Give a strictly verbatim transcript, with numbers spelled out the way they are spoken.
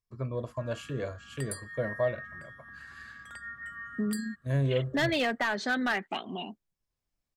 更多的放在事业、事业和个人发展上面吧。嗯，有那你有打算买房吗？